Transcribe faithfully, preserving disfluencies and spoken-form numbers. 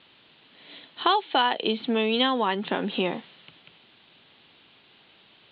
How far is Marina one from here?